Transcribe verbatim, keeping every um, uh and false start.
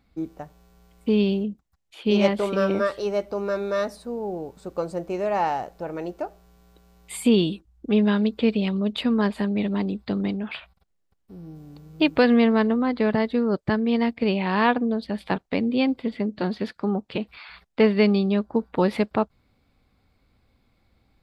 Sí, ¿Y sí, de tu así mamá, es. y de tu mamá su, su consentido era tu hermanito? Sí, mi mami quería mucho más a mi hermanito menor. Y Mm, pues mi hermano mayor ayudó también a criarnos, a estar pendientes, entonces como que desde niño ocupó ese papel.